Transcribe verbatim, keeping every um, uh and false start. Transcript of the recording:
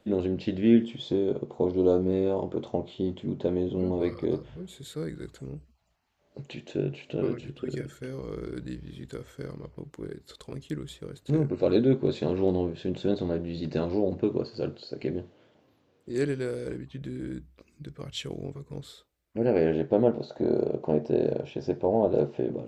Dans une petite ville, tu sais, euh, proche de la mer, un peu tranquille, tu loues ta Ouais, maison avec... euh, bah, ouais, c'est ça, exactement. tu te... Tu Pas te... mal de Tu te... trucs à faire, euh, des visites à faire. Mais après, vous pouvez être tranquille aussi, rester. Non, on peut faire les deux, quoi. Si un jour, on a... c'est une semaine, si on a envie de visiter un jour, on peut, quoi. C'est ça, le- c'est ça qui est bien. Et elle, elle a l'habitude de, de partir où en vacances? Elle a voyagé pas mal parce que euh, quand elle était chez ses parents, elle a fait, bah,